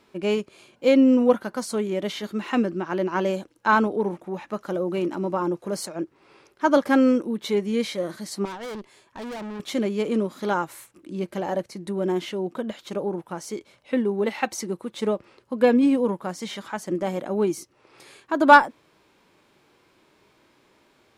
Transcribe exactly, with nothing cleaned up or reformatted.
in warka ka soo yeeray Sheekh Maxamed Macalin Cali aanu ururku waxba kala ogeyn amaba aanu kula socon hadalkan uu jeediyay Sheekh Ismaaciil ayaa muujinaya inuu khilaaf iyo kala aragti duwanaansho uu ka dhex jiro ururkaasi xilli uu wali xabsiga ku jiro hogaamiyihii ururkaasi Sheekh Xasan Daahir Aweys haddaba